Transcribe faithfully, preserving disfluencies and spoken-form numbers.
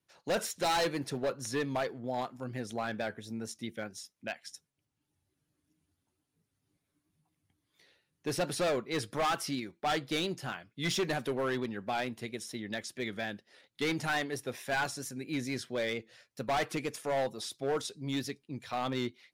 Let's dive into what Zim might want from his linebackers in this defense next. This episode is brought to you by Game Time. You shouldn't have to worry when you're buying tickets to your next big event. Game Time is the fastest and the easiest way to buy tickets for all the sports, music, and comedy